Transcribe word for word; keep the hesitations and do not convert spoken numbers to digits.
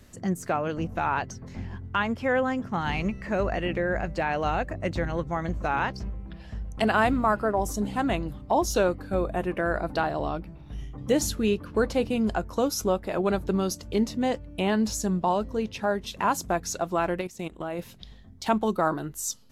and scholarly thought. I'm Caroline Klein, co-editor of Dialogue, a journal of Mormon thought. And I'm Margaret Olson Hemming, also co-editor of Dialogue. This week, we're taking a close look at one of the most intimate and symbolically charged aspects of Latter-day Saint life, temple garments.